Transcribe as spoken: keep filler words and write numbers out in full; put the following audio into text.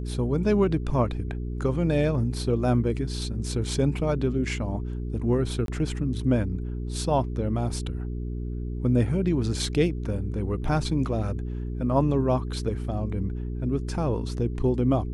So when they were departed, Gouvernail and Sir Lambegus and Sir Centrade de Luchon, that were Sir Tristram's men, sought their master. When they heard he was escaped then, they were passing glad, and on the rocks they found him, and with towels they pulled him up,